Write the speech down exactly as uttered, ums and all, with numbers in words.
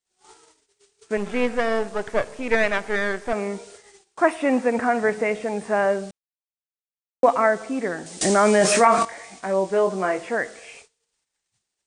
When Jesus looks at Peter and after some questions and conversation says, "You are Peter, and on this rock I will build my church."